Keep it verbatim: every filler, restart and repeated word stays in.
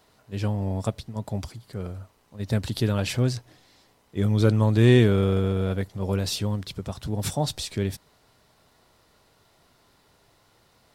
Les gens ont rapidement compris qu'on était impliqués dans la chose. Et on nous a demandé, euh, avec nos relations un petit peu partout en France, puisque les